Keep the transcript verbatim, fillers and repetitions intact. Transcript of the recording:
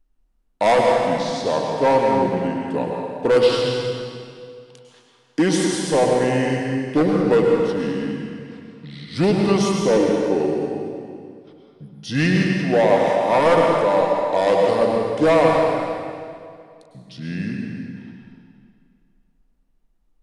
आज की साकार होने का प्रश्न। इस समय तुम बच्चे युद्ध स्थल को जीत व हार का आधार क्या है? जी